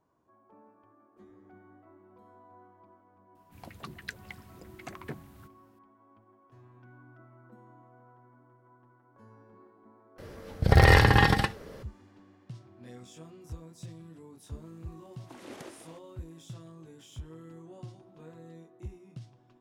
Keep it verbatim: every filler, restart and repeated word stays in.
选择进入村落，所以山里是我唯一